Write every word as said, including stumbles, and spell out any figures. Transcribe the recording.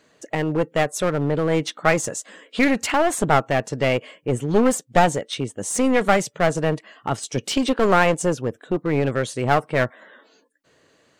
and with that sort of middle-age crisis. Here to tell us about that today is Louise Bezet. She's the Senior Vice President of Strategic Alliances with Cooper University Healthcare.